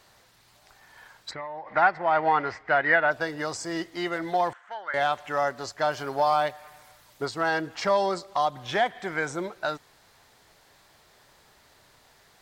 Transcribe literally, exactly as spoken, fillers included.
So that's why I want to study it. I think you'll see even more fully after our discussion why Miz Rand chose objectivism as